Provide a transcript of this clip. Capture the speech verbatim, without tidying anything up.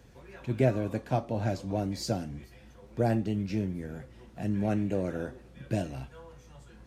Together, the couple has one son, Brandon Junior, and one daughter, Bella.